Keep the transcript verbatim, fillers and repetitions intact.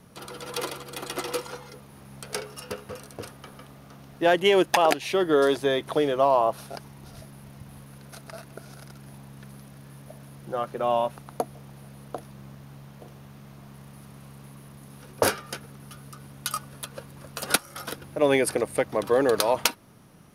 The idea with powdered sugar is they clean it off. Knock it off. I don't think it's going to affect my burner at all.